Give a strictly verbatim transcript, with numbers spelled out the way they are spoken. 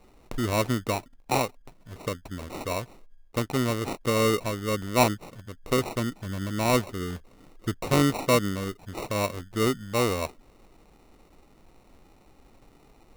He hasn't got out, or something like that. Something of a story I read once of a person in a menagerie who turned suddenly and saw a great bear.